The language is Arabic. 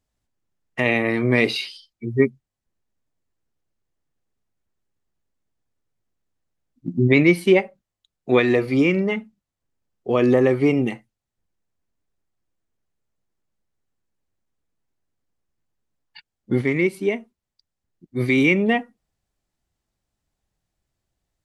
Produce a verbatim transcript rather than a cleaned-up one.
آه ماشي. فينيسيا ولا فيينا ولا لافينا؟ فينيسيا، فيينا.